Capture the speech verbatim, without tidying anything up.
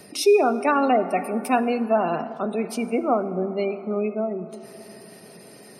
Trio'n galed ac yn canu'n dda, ond wyt ti ddim ond yn ddeg mlwydd oed.